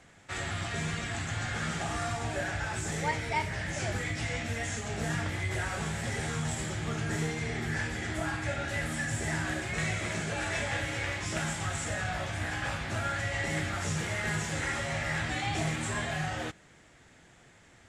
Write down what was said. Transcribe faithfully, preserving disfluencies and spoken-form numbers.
one seventy-two.